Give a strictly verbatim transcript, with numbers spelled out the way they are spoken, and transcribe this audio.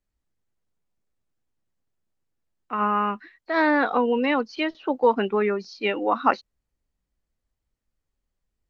啊，但呃，我没有接触过很多游戏，我好像